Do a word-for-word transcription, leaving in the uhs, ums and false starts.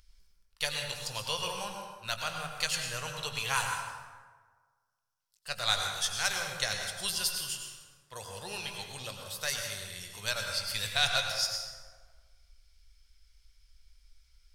Κάνουν το χωματόδρομο να πάνε να πιάσουν νερό που το πηγάδι. Καταλάβετε το σενάριο και άλλες πούζες τους προχωρούν, η κοκούλα μπροστά, η κομμέρα της, η φιλετάρα της.